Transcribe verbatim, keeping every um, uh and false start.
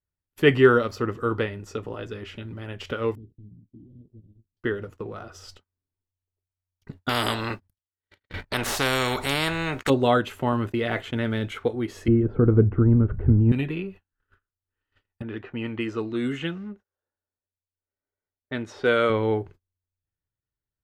figure of sort of urbane civilization managed to overcome the spirit of the West. Um, and so in the large form of the action image, what we see is sort of a dream of community and a community's illusion. And so